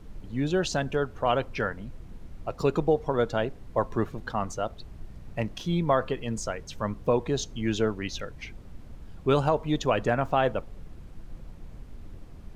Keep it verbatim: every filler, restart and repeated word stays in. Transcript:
user-centered product journey, a clickable prototype or proof of concept, and key market insights from focused user research. We'll help you to identify the